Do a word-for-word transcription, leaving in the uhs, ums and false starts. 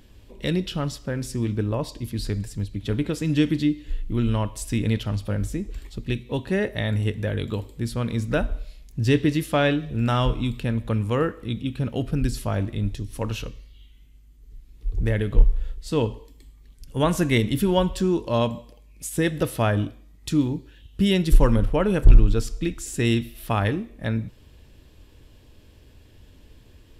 any transparency will be lost if you save this image picture, because in J P G you will not see any transparency. So click OK, and here, there you go. This one is the J P G file. Now you can convert, you, you can open this file into Photoshop. There you go. So once again, if you want to uh, save the file to P N G format, what you have to do, just click Save File, and